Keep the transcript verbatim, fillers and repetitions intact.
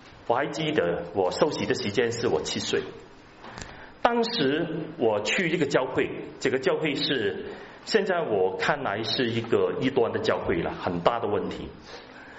我还记得我受洗的时间是我七岁，当时我去这个教会，这个教会是现在我看来是一个异端的教会了，很大的问题。